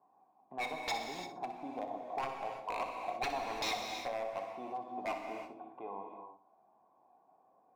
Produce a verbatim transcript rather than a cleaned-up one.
Notwithstanding, countries that have poor test scores have one of the lowest shares of students without basic skills.